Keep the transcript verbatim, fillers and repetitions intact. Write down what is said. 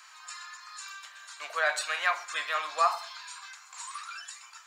Donc voilà, de toute manière, vous pouvez bien le voir.